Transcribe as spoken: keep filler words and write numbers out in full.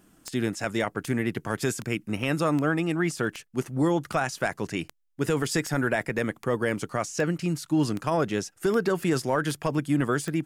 Students have the opportunity to participate in hands-on learning and research with world-class faculty. With over six hundred academic programs across seventeen schools and colleges, Philadelphia's largest public university